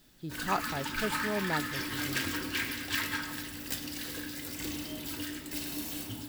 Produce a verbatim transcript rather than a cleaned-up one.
He taught by personal magnetism.